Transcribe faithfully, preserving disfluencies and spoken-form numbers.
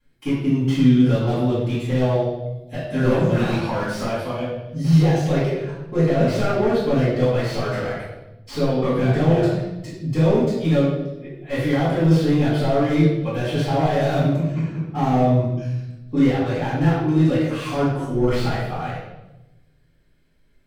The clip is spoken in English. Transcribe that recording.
get into the level of detail that they're like really hard sci-fi. Yes, like like I like Star Wars, but I don't like Star Trek. So okay, don't yeah. d- don't you know if you're out there listening, I'm sorry, but that's just how I am. um, yeah, like I'm not really like hardcore sci-fi.